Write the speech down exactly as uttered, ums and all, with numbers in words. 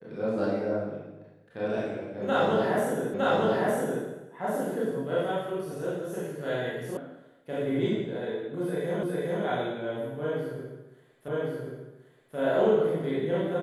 اللي قصدي عليه ده الخيال العلمي، فاهم لا انا قصدي؟ حاسس لا انا حاسس حاسس ان فكره الفامباير فعلا في المسلسلات نفس الفكره، يعني تحس كانوا جايبين آه، جزء كامل جزء كامل على الفامبايرز وكده، فامبايرز وكده. فاول ما كان بي- بيعمل كده